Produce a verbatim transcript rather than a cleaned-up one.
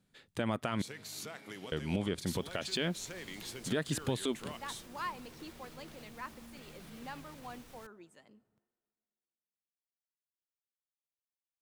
tematami, mówię w tym podcaście, w jaki sposób